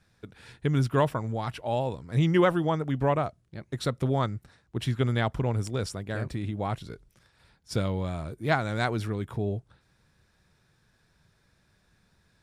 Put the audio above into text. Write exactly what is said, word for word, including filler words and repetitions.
Him and his girlfriend watch all of them, and he knew every one that we brought up, yep. except the one which he's going to now put on his list. And I guarantee yep. he watches it. So uh, yeah, that was really cool.